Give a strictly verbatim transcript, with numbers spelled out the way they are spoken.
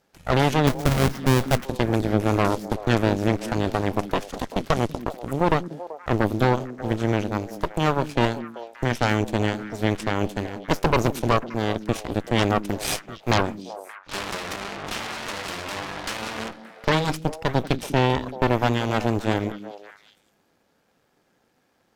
Ale jeżeli chcemy w karcie będzie wyglądało stopniowe zwiększanie danej wartości, tak dokładnie po prostu w górę albo w dół, widzimy, że tam stopniowo się zmniejszają cienie, zwiększają cienie. Jest to bardzo przydatne, jeśli czujemy o czymś małym. Kolejna sztuczka dotyczy operowania narzędziem